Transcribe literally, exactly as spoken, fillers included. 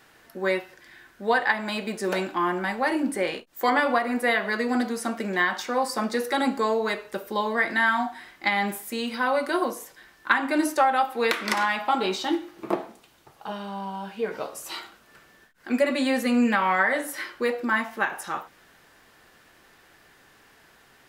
with what I may be doing on my wedding day. For my wedding day, I really want to do something natural, so I'm just gonna go with the flow right now and see how it goes. I'm gonna start off with my foundation. Uh, here it goes. I'm gonna be using NARS with my flat top.